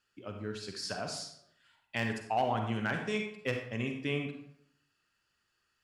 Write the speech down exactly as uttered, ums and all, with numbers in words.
of your success, and it's all on you. And I think if anything,